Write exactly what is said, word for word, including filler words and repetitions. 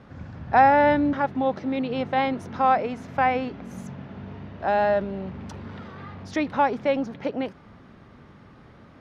Um, have more community events, parties, fetes, um, street party things with picnics.